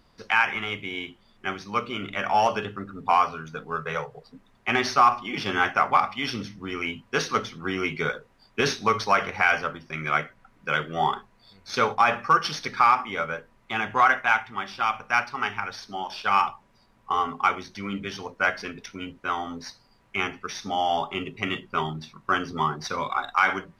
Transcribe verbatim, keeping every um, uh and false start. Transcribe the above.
at N A B, and I was looking at all the different compositors that were available. And I saw Fusion, and I thought, wow, Fusion's really, this looks really good. This looks like it has everything that I, that I want. So I purchased a copy of it, and I brought it back to my shop. At that time, I had a small shop. Um, I was doing visual effects in between films and for small independent films for friends of mine. So I, I would